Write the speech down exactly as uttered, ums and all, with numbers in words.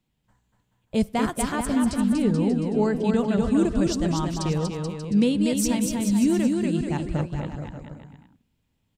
If that's, if that's happened to you, you, or if you don't know who to push them off to, maybe it's time for you to create that program.